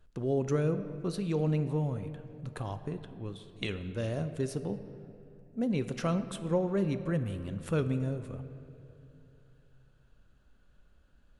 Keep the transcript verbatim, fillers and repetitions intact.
The wardrobe was a yawning void. The carpet was here and there visible. Many of the trunks were already brimming and foaming over.